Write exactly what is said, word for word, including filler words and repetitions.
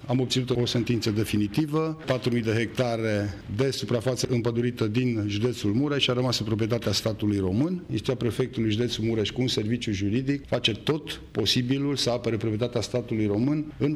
Am obținut o sentință definitivă, patru mii de hectare de suprafață împădurită din județul Mureș a rămas în proprietatea statului român. Instituția prefectului județul Mureș cu un serviciu juridic face tot posibilul să apere proprietatea statului român în